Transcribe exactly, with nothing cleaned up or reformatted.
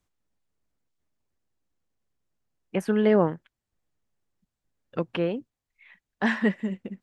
Es un león. Ok.